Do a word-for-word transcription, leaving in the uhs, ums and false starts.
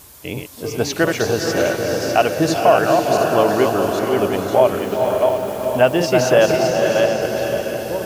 As the scripture has said, out of his heart flow rivers of living water. Now this he said,